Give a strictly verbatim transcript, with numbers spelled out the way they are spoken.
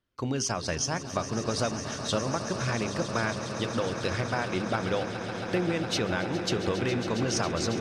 Có mưa rào rải rác và có nơi có dông, gió đông bắc cấp hai đến cấp ba, nhiệt độ từ hai mươi ba đến ba mươi độ. Tây Nguyên chiều nắng, chiều tối và đêm có mưa rào và dông